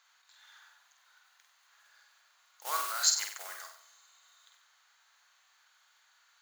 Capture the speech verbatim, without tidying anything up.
Он нас не понял.